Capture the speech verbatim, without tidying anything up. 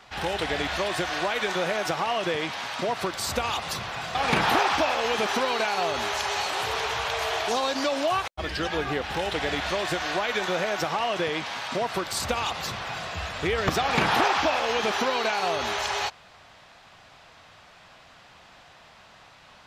Probing, and he throws it right into the hands of Holiday. Horford stopped. Antetokounmpo with a throwdown. Well, in Milwaukee. Out of dribbling here, probing, and he throws it right into the hands of Holiday. Horford stopped. Here is Antetokounmpo with a throwdown.